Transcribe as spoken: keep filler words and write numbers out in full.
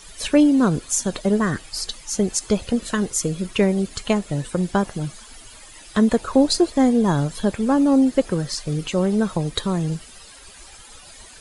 Three months had elapsed since Dick and Fancy had journeyed together from Budmouth, and the course of their love had run on vigorously during the whole time.